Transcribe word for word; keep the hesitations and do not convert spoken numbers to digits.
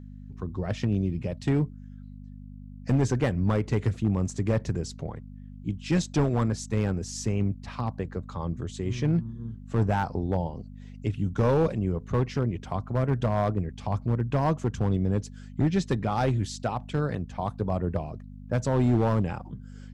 progression you need to get to. And this, again, might take a few months to get to this point. You just don't want to stay on the same topic of conversation mm-hmm. for that long. If you go and you approach her and you talk about her dog and you're talking about her dog for twenty minutes, you're just a guy who stopped her and talked about her dog. That's all you are now.